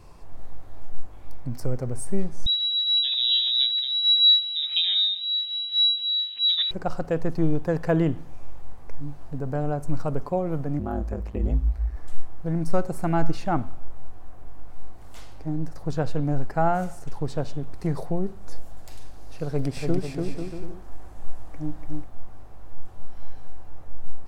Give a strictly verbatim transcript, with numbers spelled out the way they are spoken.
למצוא את הבסיס. לקחת אתת יותר קליל. כן? לדבר לעצמך בקול ובנימה יותר כלילים. ולמצוא את הסמאדי שם. כן? את התחושה של מרכז, את התחושה של פתיחות, של רגישות. כן, כן.